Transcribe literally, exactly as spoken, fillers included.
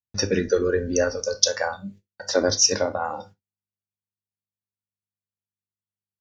per il dolore inviato da Jagan attraverso il radar.